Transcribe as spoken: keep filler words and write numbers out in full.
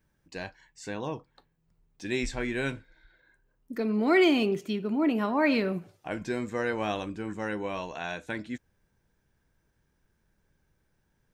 Uh, say hello. Denise, how you doing? Good morning, Steve. Good morning. How are you? I'm doing very well. I'm doing very well. Uh, thank you